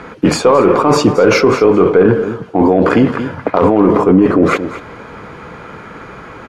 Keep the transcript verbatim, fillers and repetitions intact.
Il sera le principal chauffeur d'Opel en Grand Prix avant le premier conflit.